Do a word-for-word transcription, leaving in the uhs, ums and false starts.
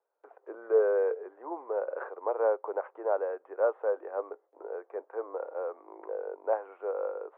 اليوم آخر مرة كنا حكينا على دراسة اللي هم كانت هم نهج